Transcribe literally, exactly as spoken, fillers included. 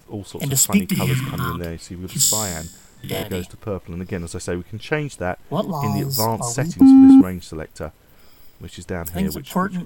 all sorts of funny colours coming in there. See, we've got cyan, there it goes to purple, and again, as I say, we can change that in the advanced settings for this range selector, which is down here, which, which